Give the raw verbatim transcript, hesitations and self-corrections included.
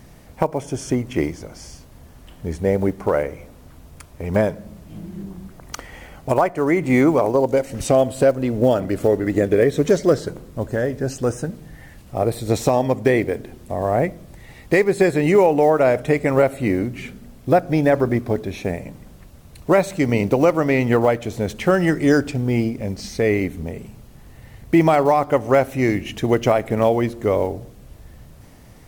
Help us to see Jesus. In his name we pray. Amen. Well, I'd like to read you a little bit from Psalm seventy-one before we begin today. So just listen, okay? Just listen. Uh, this is a Psalm of David, all right? David says, "In you, O Lord, I have taken refuge. Let me never be put to shame. Rescue me and deliver me in your righteousness. Turn your ear to me and save me. Be my rock of refuge to which I can always go.